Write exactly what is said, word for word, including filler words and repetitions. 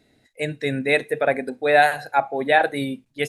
entenderte, para que tú puedas apoyarte y, y